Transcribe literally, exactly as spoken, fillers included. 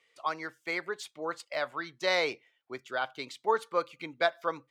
on your favorite sports every day. With DraftKings Sportsbook, you can bet from